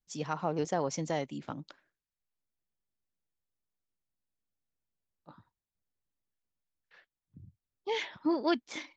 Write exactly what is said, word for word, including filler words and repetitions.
己好好留在我现在的地方。我我